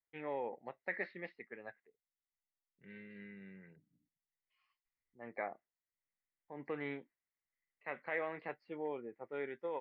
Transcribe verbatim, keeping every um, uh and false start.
品を全く示してくれなくて。うーん。なんか、本当に、キャ会話のキャッチボールで例えると、